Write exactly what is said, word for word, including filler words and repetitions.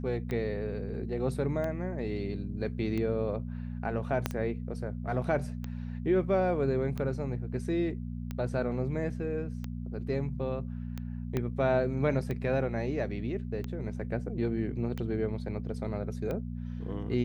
fue que llegó su hermana y le pidió alojarse ahí, o sea, alojarse. Y mi papá, pues, de buen corazón, dijo que sí. Pasaron los meses, pasó el tiempo. Mi papá, bueno, se quedaron ahí a vivir, de hecho, en esa casa. Yo vi- nosotros vivíamos en otra zona de la ciudad. Mm.